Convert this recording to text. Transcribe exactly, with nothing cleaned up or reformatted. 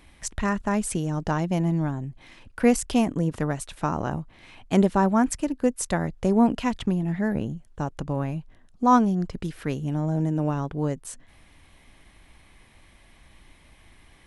Next path I see, I'll dive in and run. Chris can't leave the rest to follow, and if I once get a good start, they won't catch me in a hurry, thought the boy, longing to be free and alone in the wild woods.